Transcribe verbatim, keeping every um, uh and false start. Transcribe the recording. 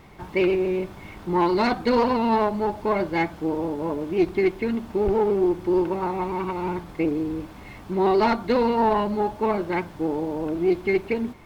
Ти молодому козакові тютюнку купувати, молодому козакові тютюнку.